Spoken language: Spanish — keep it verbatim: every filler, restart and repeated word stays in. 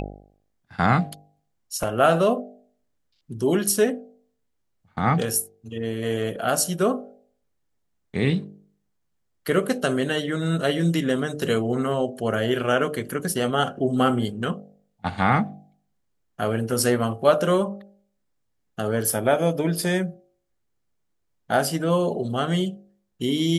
Ajá, salado, dulce, ajá, este, ácido. ok. Creo que también hay un, hay un dilema entre uno por ahí raro que creo que se llama umami, ¿no? Ajá. A ver, entonces ahí van cuatro. A ver, salado, dulce, ácido, umami y